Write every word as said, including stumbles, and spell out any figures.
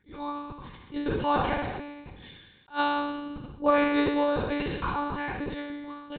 you know, in the podcasting, um, what it was, contact everyone.